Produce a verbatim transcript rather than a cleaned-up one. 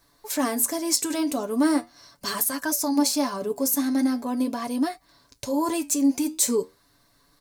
फ्रान्सका रेस्टुरेन्टहरूमा भाषाका समस्याहरूको सामना गर्ने बारेमा थोरै चिन्तित छु।